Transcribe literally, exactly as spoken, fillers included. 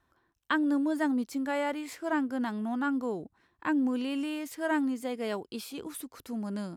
आंनो मोजां मिथिंगायारि सोरां गोनां न' नांगौ, आं मोलेले सोरांनि जायगायाव एसे उसुखुथु मोनो।